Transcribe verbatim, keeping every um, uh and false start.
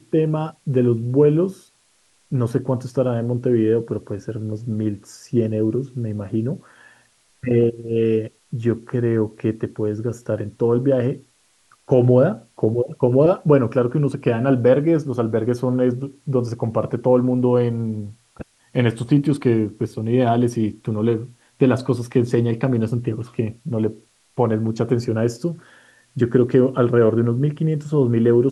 tema de los vuelos, no sé cuánto estará en Montevideo, pero puede ser unos mil cien euros, me imagino. Eh, yo creo que te puedes gastar en todo el viaje cómoda, cómoda, cómoda. Bueno, claro que uno se queda en albergues, los albergues son es donde se comparte todo el mundo en, en estos sitios que pues, son ideales y tú no le, de las cosas que enseña el Camino de Santiago es que no le pones mucha atención a esto. Yo creo que alrededor de unos mil quinientos o dos mil euros